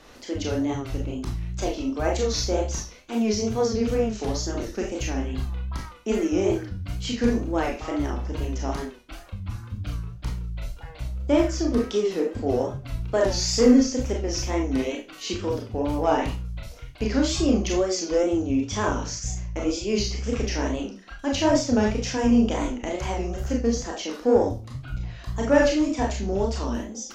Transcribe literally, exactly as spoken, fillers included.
to enjoy nail clipping, taking gradual steps and using positive reinforcement with clicker training. In the end, she couldn't wait for nail clipping time. Dancer would give her paw, but as soon as the clippers came near, she pulled the paw away. Because she enjoys learning new tasks and is used to clicker training, I chose to make a training game out of having the clippers touch her paw. I gradually touched more times